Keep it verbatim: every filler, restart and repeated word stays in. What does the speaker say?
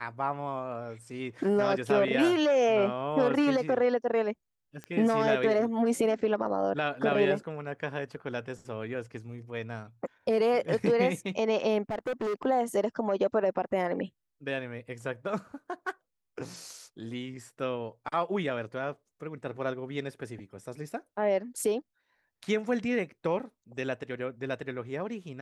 Ah, vamos, sí, no, No, yo qué sabía. horrible, qué No, es que horrible, qué sí, horrible, qué horrible. es que sí, No, la, tú vi- eres muy cinéfilo mamador, la, qué la vida es horrible. como una caja de chocolates Oreo, es que es muy buena. Eres, tú eres en, en parte de películas, eres como yo, pero de parte de anime. De anime, exacto. Listo. Ah, uy, a ver, te voy a preguntar por algo bien específico. ¿Estás lista? A ver, sí. ¿Quién fue el director de la, trio- de la trilogía original